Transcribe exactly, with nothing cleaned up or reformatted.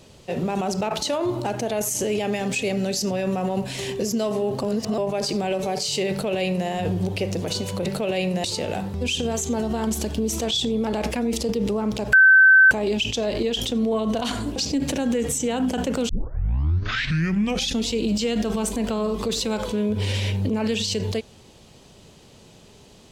Mama z babcią, a teraz ja miałam przyjemność z moją mamą znowu kontynuować i malować kolejne bukiety, właśnie w kolejne ściele. Już raz malowałam z takimi starszymi malarkami, wtedy byłam taka jeszcze, jeszcze młoda. Właśnie tradycja, dlatego że przyjemnością się idzie do własnego kościoła, którym należy się tutaj